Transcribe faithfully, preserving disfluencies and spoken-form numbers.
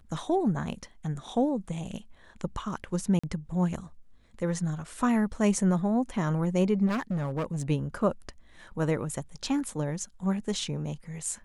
The whole night and the whole day the pot was made to boil. There was not a fireplace in the whole town where they did not know what was being cooked, whether it was at the chancellor's or at the shoemaker's.